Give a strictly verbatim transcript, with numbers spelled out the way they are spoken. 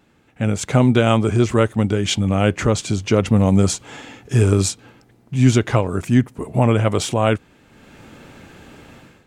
and it's come down to his recommendation, and I trust his judgment on this, is use a color. If you wanted to have a slide,